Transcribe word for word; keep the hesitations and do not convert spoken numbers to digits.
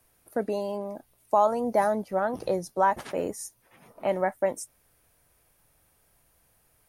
for being falling down drunk is blackface, and referenced